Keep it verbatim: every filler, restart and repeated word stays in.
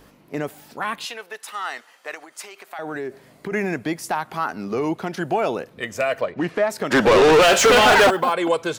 in a fraction of the time that it would take if I were to put it in a big stock pot and low country boil it. Exactly. We fast country boil it. Well, let's remind everybody what this